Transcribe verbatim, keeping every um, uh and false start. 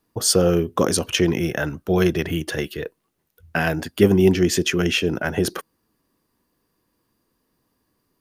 also got his opportunity, and boy, did he take it. And given the injury situation and his